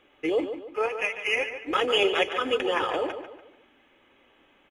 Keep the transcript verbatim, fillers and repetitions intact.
Good, thank you. My name, I come in now.